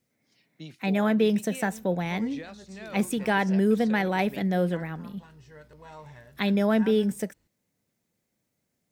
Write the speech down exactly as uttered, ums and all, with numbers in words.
I know I'm being successful when I see God move in my life and those around me. I know I'm being successful.